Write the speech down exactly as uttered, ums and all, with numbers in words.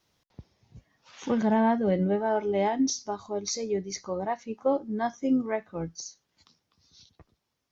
Fue grabado en Nueva Orleans bajo el sello discográfico Nothing Records.